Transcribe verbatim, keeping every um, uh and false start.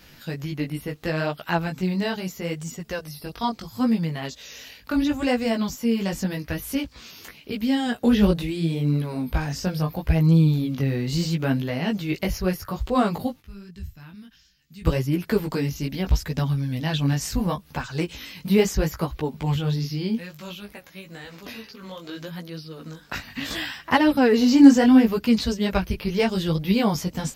Mercredi de dix-sept heures à vingt et une heures et c'est dix-sept heures, dix-huit heures trente, remue ménage. Comme je vous l'avais annoncé la semaine passée, eh bien aujourd'hui nous sommes en compagnie de Gigi Bandler du S O S Corpo, un groupe de femmes du Brésil que vous connaissez bien parce que dans Remue Ménage on a souvent parlé du S O S Corpo. Bonjour Gigi. Euh, bonjour Catherine, bonjour tout le monde de Radio Zone. Alors euh, Gigi, nous allons évoquer une chose bien particulière aujourd'hui. On s'est